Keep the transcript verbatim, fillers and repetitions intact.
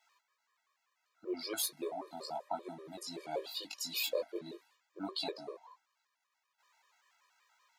Le jeu se déroule dans un royaume médiéval fictif appelé Locador.